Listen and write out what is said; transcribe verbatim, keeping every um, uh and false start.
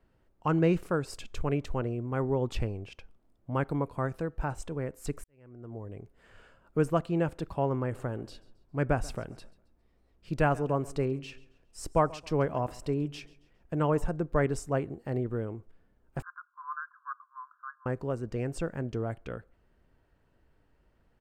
On May first, twenty twenty, my world changed. Michael MacArthur passed away at six a.m. in the morning. I was lucky enough to call him my friend, my best friend. He dazzled on stage, sparked joy off stage, and always had the brightest light in any room. I felt honored to work alongside Michael as a dancer and director.